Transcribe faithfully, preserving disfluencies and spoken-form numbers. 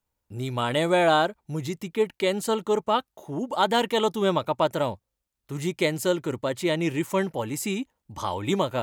निमाण्या वेळार म्हजी तिकेट कॅन्सल करपाक खूब आदार केलो तुवें म्हाका, पात्रांव. तुजी कॅन्सल करपाची आनी रिफंड पॉलिसी भावली म्हाका.